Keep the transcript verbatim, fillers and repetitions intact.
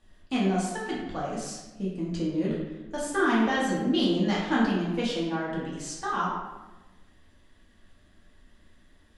In the second place, he continued, the sign doesn't mean that hunting and fishing are to be stopped.